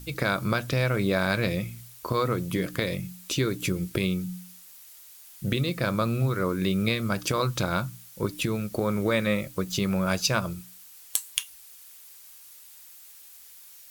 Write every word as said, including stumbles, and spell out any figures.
Mika matero yare koro juke tio chung ping. Binika manguro linge macholta ochung kon wene ochimo acham.